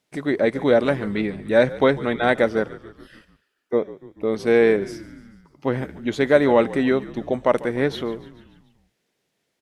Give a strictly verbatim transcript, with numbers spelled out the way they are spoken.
que, cui- hay que cuidar las envidias. Ya después no hay nada que hacer. To- Entonces, pues yo sé que al igual que yo, tú compartes eso.